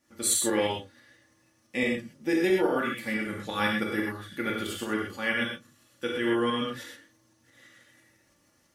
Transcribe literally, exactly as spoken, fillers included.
the scroll, and they, they were already kind of implying that they were going to destroy the planet that they were on.